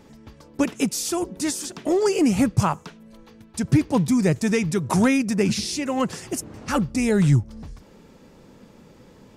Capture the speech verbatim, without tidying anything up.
But it's so dis. Only in hip hop do people do that. Do they degrade? Do they shit on? It's how dare you?